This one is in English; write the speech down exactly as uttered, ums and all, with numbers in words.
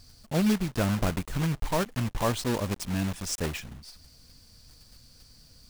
only be done by becoming part and parcel of its manifestations.